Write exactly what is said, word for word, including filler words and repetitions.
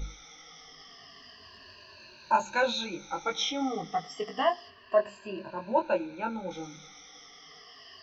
А скажи, а почему так всегда такси работаю я нужен?